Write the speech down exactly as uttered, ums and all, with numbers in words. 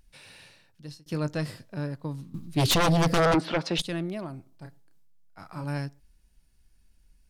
v deseti letech jako většina lidí takovou menstruaci ještě neměla, tak, ale